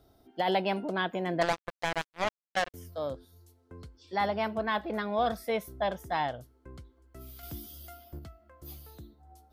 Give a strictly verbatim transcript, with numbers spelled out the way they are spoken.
Lalagyan po natin ng dalawang kutsarang Worcestershire. Lalagyan po natin ng Worcestersar.